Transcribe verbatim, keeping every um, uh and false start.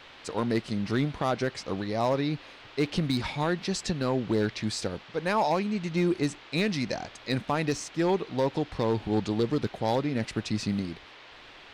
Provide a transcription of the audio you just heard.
or making dream projects a reality, it can be hard just to know where to start. But now all you need to do is Angie that and find a skilled local pro who will deliver the quality and expertise you need.